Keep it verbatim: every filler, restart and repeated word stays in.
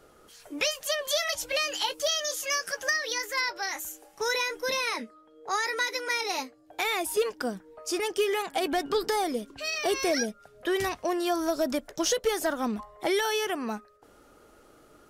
Biz Jimjimich bilan aka-inishni qutlov yozamiz. Ko'ram, ko'ram. Ormadingmi hali? Ha, Simka. Sening kuylang aybat bo'ldi hali. Aytali, to'yning o'n yillig'i deb qo'shib yozarganmi? Hali ayirma.